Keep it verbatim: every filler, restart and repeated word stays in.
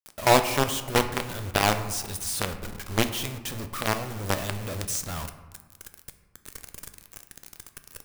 Archer, Scorpion, and Balance is the serpent, reaching to the crown with the end of its snout.